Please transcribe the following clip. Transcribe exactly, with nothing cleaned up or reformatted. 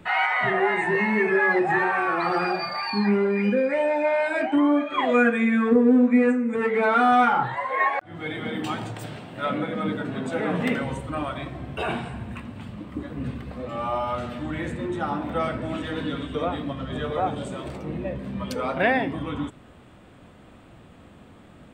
Very very much అందరి వాళ్ళు ఇక్కడికి వచ్చారు మేము వస్తున్నామని టూ డేస్ నుంచి ఆంధ్ర టూర్ చేయడం జరుగుతుంది. మన విజయవాడ చూసాం, మళ్ళీ రాత్రి చూసాం.